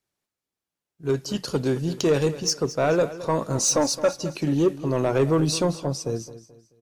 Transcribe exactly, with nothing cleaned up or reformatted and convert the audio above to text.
Le titre de vicaire épiscopal prend un sens particulier pendant la Révolution française.